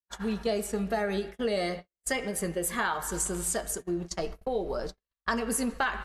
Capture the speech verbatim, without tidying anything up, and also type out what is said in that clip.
we gave some very clear statements in this House as to the steps that we would take forward. And it was, in fact,